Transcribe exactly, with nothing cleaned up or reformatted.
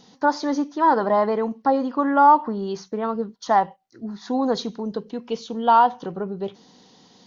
Prossima settimana dovrei avere un paio di colloqui, speriamo che, cioè, su uno ci punto più che sull'altro, proprio perché